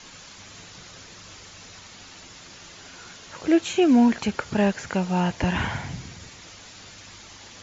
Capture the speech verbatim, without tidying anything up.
включи мультик про экскаватор